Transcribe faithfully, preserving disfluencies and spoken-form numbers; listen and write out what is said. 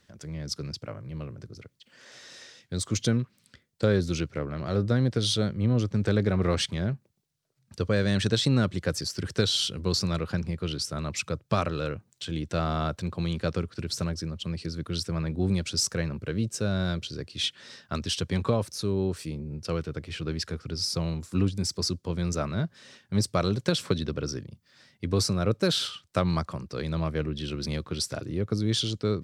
To nie jest zgodne z prawem, nie możemy tego zrobić. W związku z czym to jest duży problem, ale dodajmy też, że mimo, że ten Telegram rośnie, to pojawiają się też inne aplikacje, z których też Bolsonaro chętnie korzysta, na przykład Parler, czyli ta, ten komunikator, który w Stanach Zjednoczonych jest wykorzystywany głównie przez skrajną prawicę, przez jakichś antyszczepionkowców i całe te takie środowiska, które są w luźny sposób powiązane. A więc Parler też wchodzi do Brazylii. I Bolsonaro też tam ma konto i namawia ludzi, żeby z niego korzystali. I okazuje się, że to